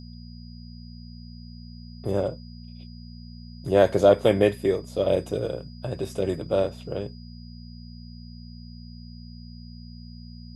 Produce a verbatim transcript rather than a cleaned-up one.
Yeah. Yeah, because I play midfield, so I had to I had to study the best, right?